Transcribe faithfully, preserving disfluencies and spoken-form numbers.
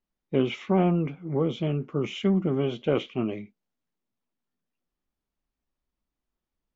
His friend was in pursuit of his destiny.